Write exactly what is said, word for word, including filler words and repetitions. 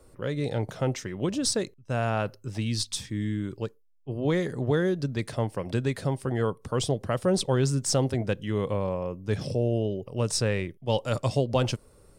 reggae and country. Would you say that these two, like, where where did they come from? Did they come from your personal preference, or is it something that you, uh, the whole, let's say, well, a, a whole bunch of